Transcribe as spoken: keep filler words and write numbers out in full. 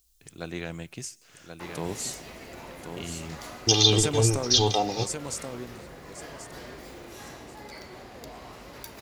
la Liga M X, la Liga todos, todos. Y nos hemos estado viendo, nos hemos estado viendo.